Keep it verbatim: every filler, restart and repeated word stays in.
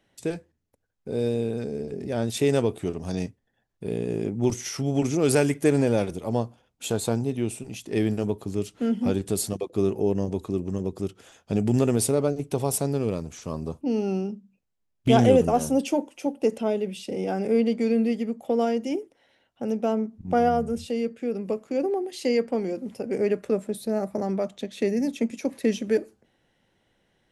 İşte e, yani şeyine bakıyorum hani e, burç, şu bu burcun özellikleri nelerdir? Ama mesela sen ne diyorsun? İşte evine bakılır, Hı hı. haritasına bakılır, ona bakılır, buna bakılır. Hani bunları mesela ben ilk defa senden öğrendim şu anda. Hmm. Ya evet, Bilmiyordum yani. aslında çok çok detaylı bir şey, yani öyle göründüğü gibi kolay değil. Hani ben bayağı da Hmm. şey yapıyorum, bakıyorum ama şey yapamıyordum tabii, öyle profesyonel falan bakacak şey değil çünkü çok tecrübe